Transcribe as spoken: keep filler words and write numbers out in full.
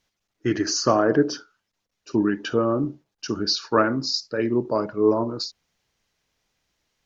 He decided to return to his friend's stable by the longest.